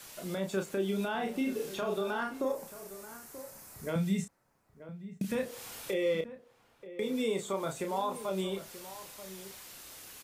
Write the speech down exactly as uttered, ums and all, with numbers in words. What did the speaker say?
Manchester United. Ciao Donato, grandissimo, grandissimo. E quindi insomma siamo orfani